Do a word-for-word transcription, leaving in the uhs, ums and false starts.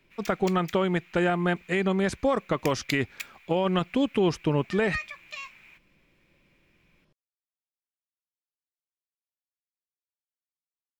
Valtakunnan toimittajamme Eino-mies Porkkakoski on tutustunut lehtiin.